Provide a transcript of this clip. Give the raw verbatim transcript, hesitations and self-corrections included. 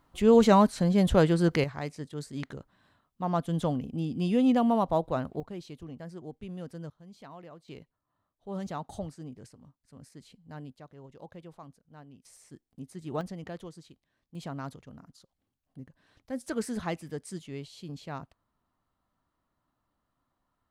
觉得我想要呈现出来就是给孩子就是一个妈妈尊重你，你你愿意让妈妈保管，我可以协助你，但是我并没有真的很想要了解或很想要控制你的什么什么事情，那你交给我就 OK 就放着，那你是你自己完成你该做的事情，你想拿走就拿走那个，但是这个是孩子的自觉性下